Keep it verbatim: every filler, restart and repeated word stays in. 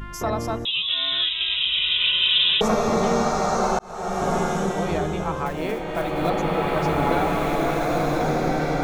salah satu oh ya, ini A H Y tadi bilang sudah dikasih juga